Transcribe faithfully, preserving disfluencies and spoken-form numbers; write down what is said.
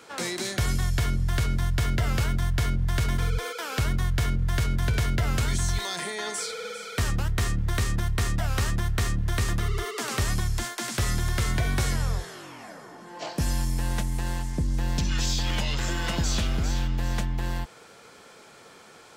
baby. You see my hands?